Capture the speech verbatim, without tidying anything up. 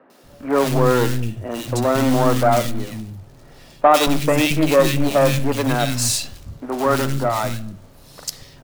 your word and to learn more about you. Father, we thank you that you have given us the word of God.